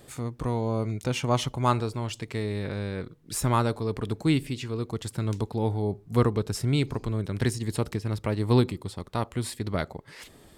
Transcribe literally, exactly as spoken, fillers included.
про те, що ваша команда, знову ж таки, сама деколи продукує фічі, велику частину беклогу ви робите самі, пропонують там тридцять відсотків, це насправді великий кусок, та, плюс фідбеку.